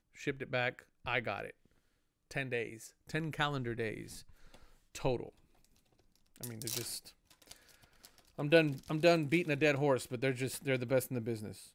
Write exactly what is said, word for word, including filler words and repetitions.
shipped it back. I got it. ten days. ten calendar days total. I mean, they're just... I'm done I'm done beating a dead horse, but they're just... They're the best in the business.